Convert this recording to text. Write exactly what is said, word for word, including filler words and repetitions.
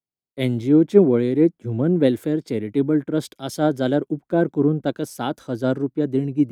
एन.जी.ओं.चे वळेरेंत human welfare charitable trust आसा जाल्यार उपकार करून ताका सात हजार रुपया देणगी दी.